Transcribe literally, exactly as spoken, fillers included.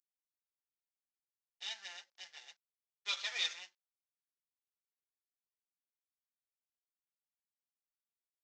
Uhum, uhum. Pior que é mesmo.